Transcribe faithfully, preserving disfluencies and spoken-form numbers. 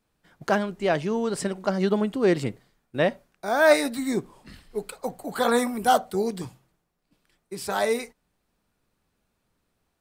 O Carlinhos não te ajuda, sendo que o Carlinhos ajuda muito ele, gente, né? É, eu digo, o, o, o Carlinhos me dá tudo. Isso aí...